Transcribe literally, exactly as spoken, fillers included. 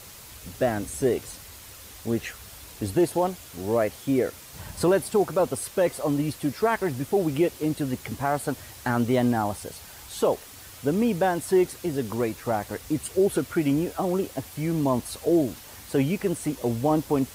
band six, which is this one right here. So let's talk about the specs on these two trackers before we get into the comparison and the analysis. So the Mi Band six is a great tracker. It's also pretty new, only a few months old. So you can see a one point